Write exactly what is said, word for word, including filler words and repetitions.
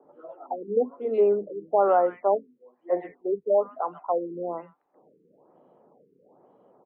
are Muslim influencers, educators, and pioneers.